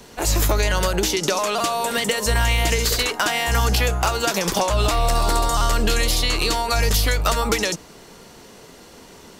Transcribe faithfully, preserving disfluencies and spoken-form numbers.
I said fuck it, I'ma do shit dolo. I'm at desert, I ain't had this shit, I ain't had no trip, I was rockin' polo. I don't do this shit, you don't got a trip, I'ma bring the